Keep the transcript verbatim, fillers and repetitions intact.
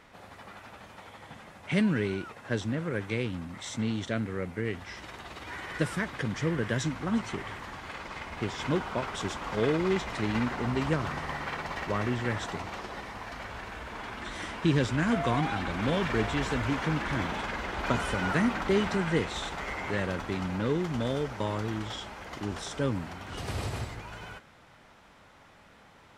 Henry has never again sneezed under a bridge. The Fat Controller doesn't like it. His smoke box is always cleaned in the yard while he's resting. He has now gone under more bridges than he can count, but from that day to this, there have been no more boys with stones.